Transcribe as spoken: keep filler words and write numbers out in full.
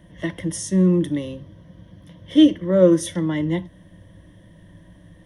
that consumed me. Heat rose from my neck